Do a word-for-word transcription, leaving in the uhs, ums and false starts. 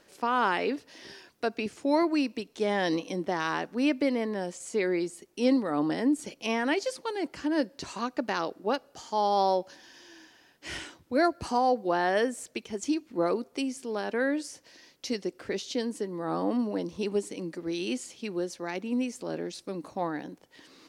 five. But before we begin in that, we have been in a series in Romans, and I just want to kind of talk about what Paul, where Paul was, because he wrote these letters to the Christians in Rome when he was in Greece. He was writing these letters from Corinth.